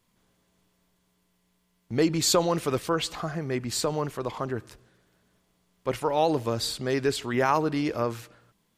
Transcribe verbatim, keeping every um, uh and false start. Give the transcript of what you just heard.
Maybe someone for the first time, maybe someone for the hundredth. But for all of us, may this reality of